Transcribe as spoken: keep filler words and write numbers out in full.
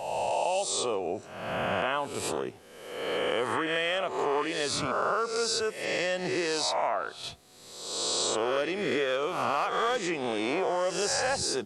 also bountifully every man according as he purposeth in his heart. So let him give, not grudgingly or of necessity,